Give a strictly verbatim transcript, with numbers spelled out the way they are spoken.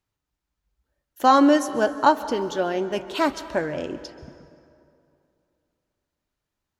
Farmers will often join the cat parade.